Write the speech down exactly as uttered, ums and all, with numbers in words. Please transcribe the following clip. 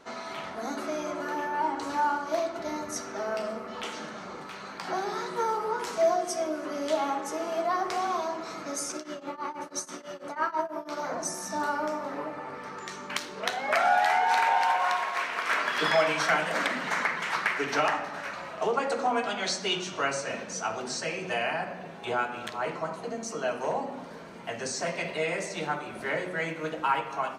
When fever and Providence flow, but I know I feel to be emptied again. The seed I've received I will sow. Good morning, Shannon. Good job. I would like to comment on your stage presence. I would say that you have a high confidence level, and the second is you have a very, very good eye contact.